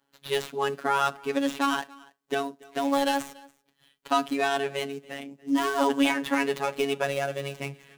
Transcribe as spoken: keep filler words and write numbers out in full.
Just one crop, give it a shot. Don't, don't let us talk you out of anything. No, we aren't trying to talk anybody out of anything.